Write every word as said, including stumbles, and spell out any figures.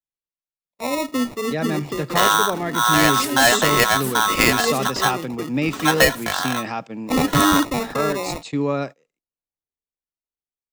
Yeah, man. The college football market to me is, is so fluid. We saw this happen with Mayfield. We've seen it happen with Hurts, Tua.